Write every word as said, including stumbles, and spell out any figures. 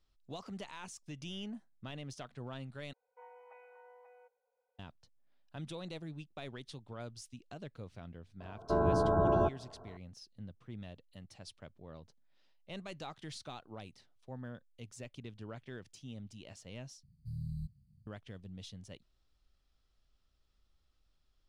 Welcome to Ask the Dean. My name is Doctor Ryan Grant. I'm joined every week by Rachel Grubbs, the other co-founder of Mapped, who has twenty years experience in the pre-med and test prep world, and by Doctor Scott Wright, former executive director of T M D S A S, director of admissions at